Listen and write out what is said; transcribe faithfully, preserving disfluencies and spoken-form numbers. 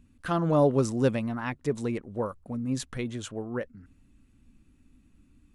Conwell was living and actively at work when these pages were written.